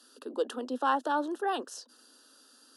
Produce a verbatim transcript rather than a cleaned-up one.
like a good twenty-five thousand francs.